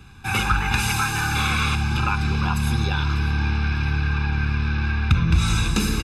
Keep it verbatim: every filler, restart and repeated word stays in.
Radiografia.